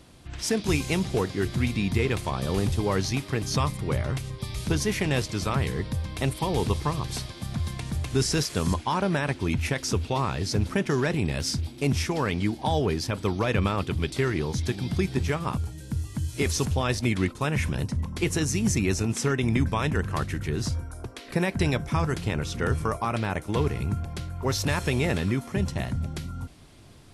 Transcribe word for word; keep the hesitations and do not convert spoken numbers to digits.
Simply import your three D data file into our ZPrint software, position as desired, and follow the prompts. The system automatically checks supplies and printer readiness, ensuring you always have the right amount of materials to complete the job. If supplies need replenishment, it's as easy as inserting new binder cartridges, connecting a powder canister for automatic loading, or snapping in a new print head.